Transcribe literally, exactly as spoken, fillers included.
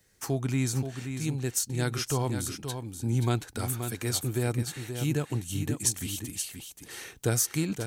vorgelesen, die im letzten Jahr gestorben sind. Niemand darf vergessen werden. Jeder und jede ist wichtig. Das gilt